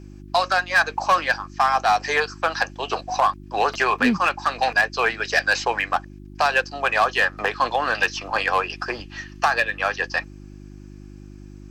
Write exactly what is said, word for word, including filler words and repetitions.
澳大利亚的矿也很发达，它也分很多种矿，我就煤矿的矿工来做一个简单说明吧。大家通过了解煤矿工人的情况以后，也可以大概的了解在